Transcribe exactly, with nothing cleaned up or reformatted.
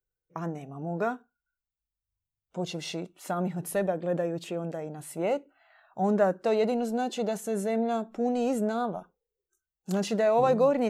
a nemamo ga, počevši sami od sebe, gledajući onda i na svijet, onda to jedino znači da se zemlja puni iz nava. Znači da je ovaj gornji